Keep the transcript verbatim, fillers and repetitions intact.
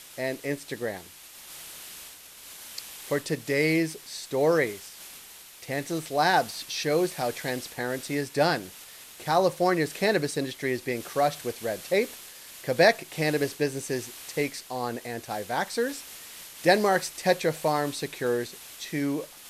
and Instagram. For today's stories, Tantalus Labs shows how transparency is done. California's cannabis industry is being crushed with red tape. Quebec cannabis businesses takes on anti-vaxxers. Denmark's Tetra Farm secures two